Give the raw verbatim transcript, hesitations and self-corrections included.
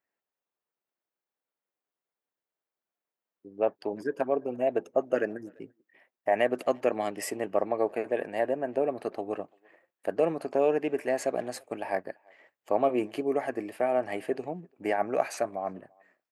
بالضبط، وميزتها برضه إن هي بتقدّر الناس دي، يعني هي بتقدّر مهندسين البرمجة وكده، لإن هي دايمًا دولة متطوّرة، فالدولة المتطوّرة دي بتلاقيها سابقة الناس في كل حاجة، فهُم بيجيبوا الواحد اللي فعلًا هيفيدهم بيعاملوه أحسن معاملة.